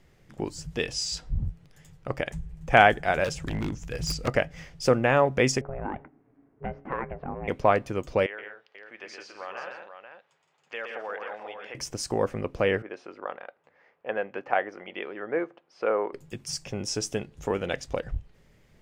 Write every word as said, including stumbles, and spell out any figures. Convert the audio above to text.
equals this. Okay, tag at s remove this. Okay, so now basically like this tag is only applied to the player who this is run at. Therefore, it only picks the score from the player who this is run at. And then the tag is immediately removed, so it's consistent for the next player.